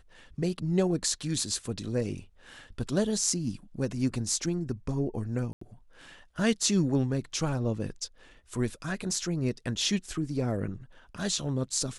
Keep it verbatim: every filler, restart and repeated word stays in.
Make no excuses for delay, but let us see whether you can string the bow or no. I too will make trial of it, for if I can string it and shoot through the iron, I shall not suffer